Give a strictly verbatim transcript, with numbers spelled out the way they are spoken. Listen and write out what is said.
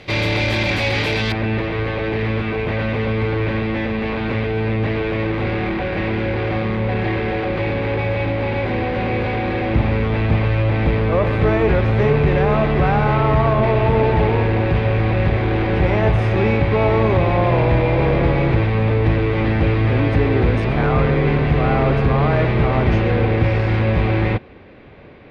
Continuous counting clouds my conscience.